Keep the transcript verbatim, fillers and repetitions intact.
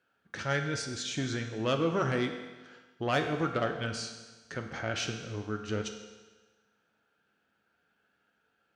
Kindness is choosing love over hate, light over darkness, compassion over judgment.